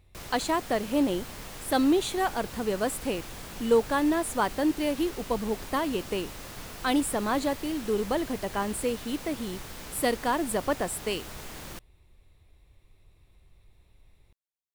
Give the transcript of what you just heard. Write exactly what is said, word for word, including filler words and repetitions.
अशा तऱ्हेने संमिश्र अर्थव्यवस्थेत लोकांना स्वातंत्र्यही उपभोगता येते आणि समाजातील दुर्बल घटकांचे हितही सरकार जपत असते.